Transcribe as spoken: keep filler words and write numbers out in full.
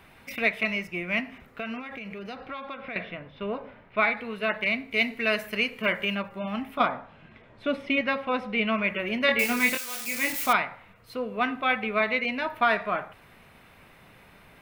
this fraction is given, convert into the proper fraction. So five twos are ten, ten plus three, thirteen upon five. So see the first denominator. In the denominator was given five. So one part divided in a five part.